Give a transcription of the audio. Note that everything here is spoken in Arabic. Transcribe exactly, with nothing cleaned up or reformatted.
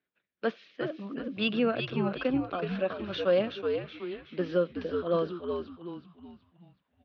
بس بيجي وقت ممكن او فراخ مشوية بالظبط خلاص.